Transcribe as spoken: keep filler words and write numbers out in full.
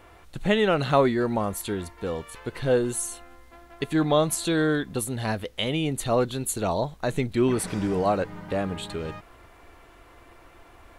depending on how your monster is built, because if your monster doesn't have any intelligence at all, I think Duelist can do a lot of damage to it.